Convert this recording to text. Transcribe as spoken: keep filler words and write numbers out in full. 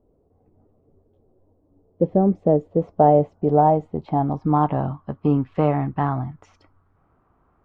The film says this bias belies the channel's motto of being fair and balanced.